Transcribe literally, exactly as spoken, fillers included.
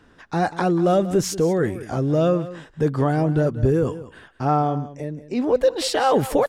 I, I love the story. I love the ground up build. Um, and even within the show, fourth